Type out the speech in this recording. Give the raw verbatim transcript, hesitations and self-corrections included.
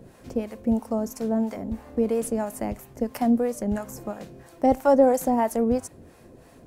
It had been close to London, with easy access to Cambridge and Oxford. Bedford also has a rich